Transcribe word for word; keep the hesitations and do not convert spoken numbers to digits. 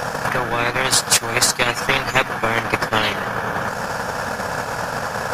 The winner's choice, Katharine Hepburn, declined.